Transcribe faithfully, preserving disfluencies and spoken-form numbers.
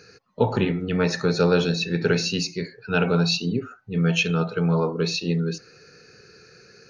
Окрім німецької залежності від російських енергоносіїв, Німеччина отримала в Росії інвестиції